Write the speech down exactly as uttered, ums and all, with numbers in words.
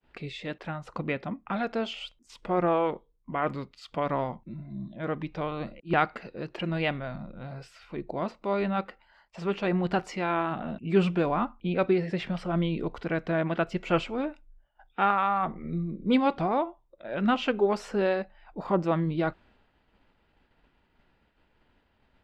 jakieś trans kobietom, ale też sporo, bardzo sporo robi to, jak trenujemy swój głos, bo jednak zazwyczaj mutacja już była i obie jesteśmy osobami, u które te mutacje przeszły, a mimo to nasze głosy uchodzą jak